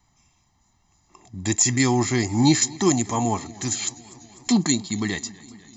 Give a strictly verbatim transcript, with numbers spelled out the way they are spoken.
да тебе уже ничто не поможет, ты ж тупенький блядь.